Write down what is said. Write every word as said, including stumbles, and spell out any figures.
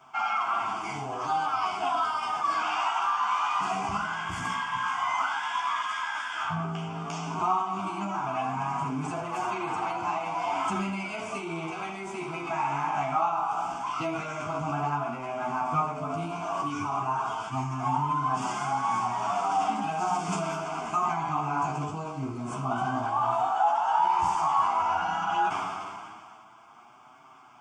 ก็ที่นี้ก็ผ่านไปแล้วนะฮะถึงจะเป็นนักบินจะเป็นใครจะเป็นใน เอฟ ซี จะเป็นมิวสิกมีแปดนะแต่ก็ยังเป็นคนธรรมดาเหมือนเดิมนะครับก็เป็นคนที่มีความรักนะฮะมีความรักแล้วก็ต้องการความรักจากทุกคนอยู่อย่างสม่ำเสมอ